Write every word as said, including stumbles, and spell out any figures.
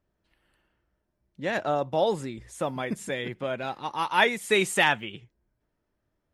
Yeah, uh, ballsy, some might say, but uh, I, I say savvy.